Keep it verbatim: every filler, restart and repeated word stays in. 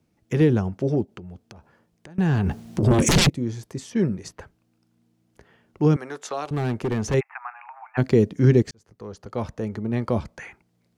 Edellä on puhuttu, mutta tänään puhun erityisesti synnistä. Luemme nyt saarnaajan kirjan seitsemännen luvun jakeet yhdeksästoista kaksikymmentäkaksi.